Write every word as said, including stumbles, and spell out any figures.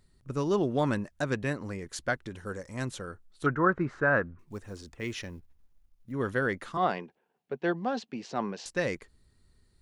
But the little woman evidently expected her to answer, so Dorothy said, with hesitation, "You are very kind, but there must be some mistake."